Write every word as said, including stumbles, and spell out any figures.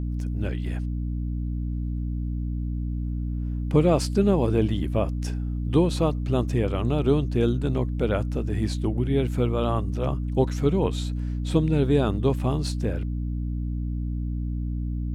nöje. På rasterna var det livat. Då satt planterarna runt elden och berättade historier för varandra och för oss, som när vi ändå fanns där.